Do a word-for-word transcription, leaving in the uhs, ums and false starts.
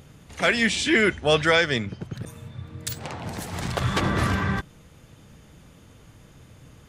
How do you shoot while driving?